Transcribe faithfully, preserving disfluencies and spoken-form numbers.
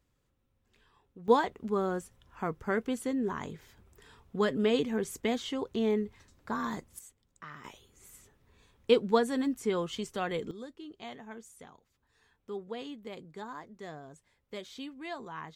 What was her purpose in life? What made her special in God's eyes? It wasn't until she started looking at herself the way that God does that she realized